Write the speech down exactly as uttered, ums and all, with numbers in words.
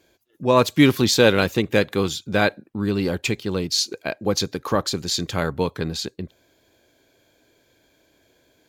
Well, it's beautifully said, and I think that goes that really articulates what's at the crux of this entire book and this